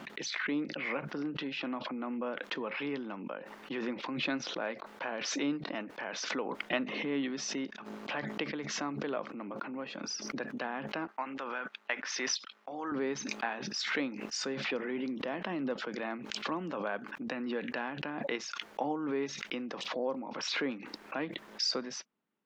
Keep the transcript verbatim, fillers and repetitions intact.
string representation of a number to a real number using functions like parseInt and parseFloat. And here you will see a practical example of number conversions. The data on the web exists always as string. So if you're reading data in the program from the web, then your data is always in the form of a string, right? So this